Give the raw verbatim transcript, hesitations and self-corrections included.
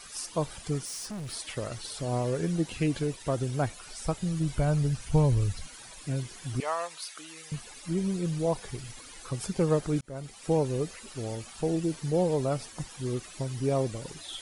of the seamstress are indicated by the neck suddenly bending forward and the arms being, even in walking, considerably bent forward or folded more or less upward from the elbows.